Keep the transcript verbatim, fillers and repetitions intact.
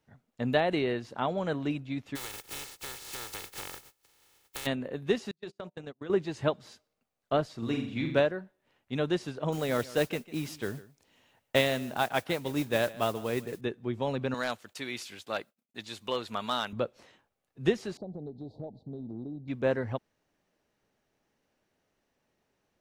And that is, I want to lead you through an Easter survey. And this is just something that really just helps us lead you better. You know, this is only our second Easter. And I, I can't believe that, by the way, that, that we've only been around for two Easters. Like, it just blows my mind. But this is something that just helps me lead you better, help